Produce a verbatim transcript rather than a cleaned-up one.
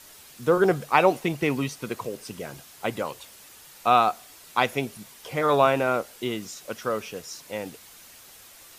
they're going to, I don't think they lose to the Colts again. I don't. Uh, I think Carolina is atrocious, and